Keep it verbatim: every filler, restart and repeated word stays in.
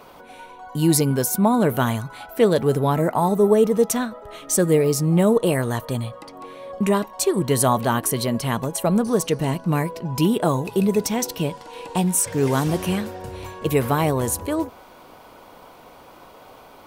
Using the smaller vial, fill it with water all the way to the top so there is no air left in it. Drop two dissolved oxygen tablets from the blister pack marked D O into the test kit and screw on the cap. If your vial is filled